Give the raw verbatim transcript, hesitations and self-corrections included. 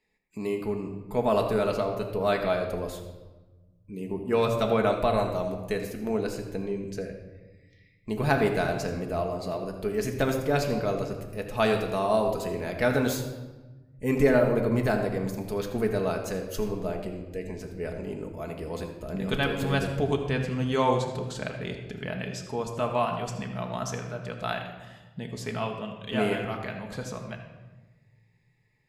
niin kun kovalla työllä saavutettu aika ja tulos. Niin kun, joo, sitä voidaan parantaa, mutta tietysti muille sitten niin se niin kun hävitään sen, mitä ollaan saavutettu. Ja sitten tämmöiset Gaslyn kaltaiset, että hajotetaan auto siinä. Ja käytännössä en tiedä, oliko mitään tekemistä, mutta voisi kuvitella, että se sunnuntainkin tekniset viat niin ainakin osittain. Niin kun ne mun mielestä puhuttiin, että semmoinen jousitukseen liittyviä, niin se kuulostaa vaan just nimenomaan siltä, että jotain niin kuin siinä auton jälleenrakennuksessa on mennyt.